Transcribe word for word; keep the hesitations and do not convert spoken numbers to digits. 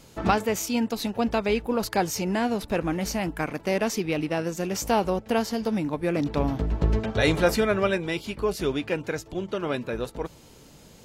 Más de ciento cincuenta vehículos calcinados permanecen en carreteras y vialidades del estado tras el domingo violento. La inflación anual en México se ubica en tres punto noventa y dos por ciento.